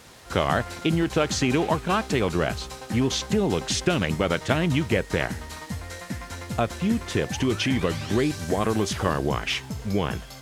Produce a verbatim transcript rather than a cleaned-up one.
car in your tuxedo or cocktail dress. You'll still look stunning by the time you get there. A few tips to achieve a great waterless car wash. One,